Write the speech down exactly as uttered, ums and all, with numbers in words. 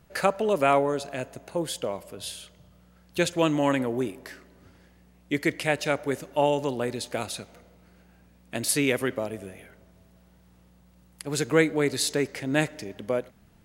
A couple of hours at the post office, just one morning a week, you could catch up with all the latest gossip and see everybody there. It was a great way to stay connected, but